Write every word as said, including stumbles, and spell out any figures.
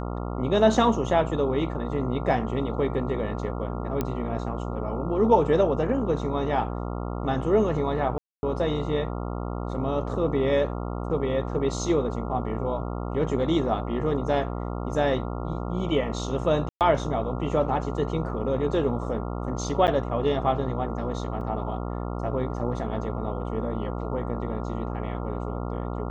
你跟他相处下去的唯一可能就是你感觉你会跟这个人结婚，你还会继续跟他相处，对吧？我如果我觉得我在任何情况下满足任何情况下，或者说在一些什么特别特别特别稀有的情况，比如说，比如举个例子啊，比如说你在你在一一点十分二十秒钟必须要拿起这听可乐，就这种很很奇怪的条件发生的情况，你才会喜欢他的话，才会才会想要结婚的，我觉得也不会跟这个人继续谈恋爱，或者说对就。